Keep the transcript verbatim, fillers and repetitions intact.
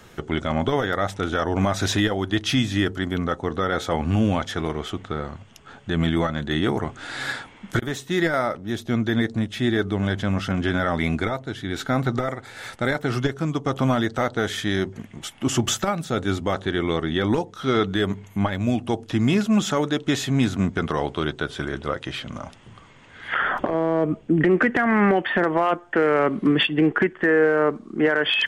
Republica Moldova, iar astăzi ar urma să se ia o decizie privind acordarea sau nu a celor o sută de milioane de euro. Prevestirea este o îndeletnicire, domnule Cenuș, în general ingrată și riscantă, dar, dar iată, judecând după tonalitatea și substanța dezbaterilor, e loc de mai mult optimism sau de pesimism pentru autoritățile de la Chișinău? Din câte am observat și din câte, iarăși,